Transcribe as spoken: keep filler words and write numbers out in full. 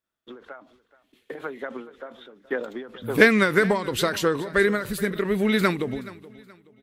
Έφαγε κάποιος λεφτά από τη Σαουδική Αραβία, πιστεύω. Δεν, δεν μπορώ να το ψάξω εγώ. Περίμενα χθες στην Επιτροπή Βουλής να μου το πούνε.